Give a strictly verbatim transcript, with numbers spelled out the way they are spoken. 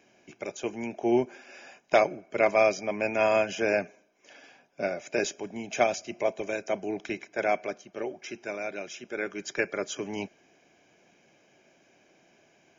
pracovníků. Ta úprava znamená, že v té spodní části platové tabulky, která platí pro učitele a další pedagogické pracovníky,